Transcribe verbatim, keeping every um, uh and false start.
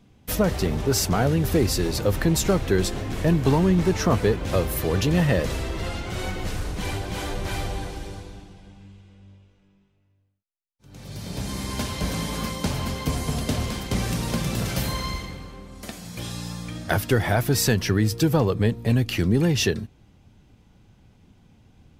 reflecting the smiling faces of constructors and blowing the trumpet of forging ahead. After half a century's development and accumulation,